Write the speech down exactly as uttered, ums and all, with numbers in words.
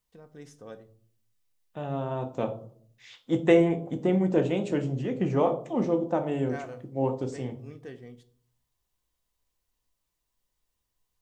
Na Play Store. Ah, tá. E tem, e tem muita gente hoje em dia que joga ou o jogo tá meio, tipo, Cara, morto tem assim? muita gente.